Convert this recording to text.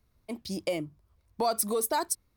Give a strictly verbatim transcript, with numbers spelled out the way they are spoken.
ten p m but go start